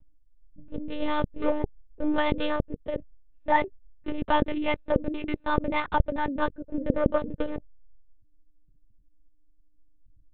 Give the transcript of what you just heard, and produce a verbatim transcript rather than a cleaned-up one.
दुनिया में तुम्हारे अवसर सर कृपा करिए सबने के सामने अपना नाक बंद करें।